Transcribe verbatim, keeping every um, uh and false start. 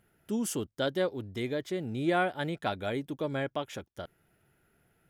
तूं सोदता त्या उद्देगाचे नियाळ आनी कागाळी तुका मेळपाक शकतात.